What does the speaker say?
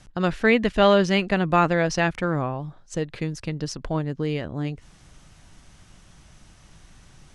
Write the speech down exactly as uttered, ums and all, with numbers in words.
"I'm afraid the fellows ain't going to bother us after all," said Coonskin disappointedly at length.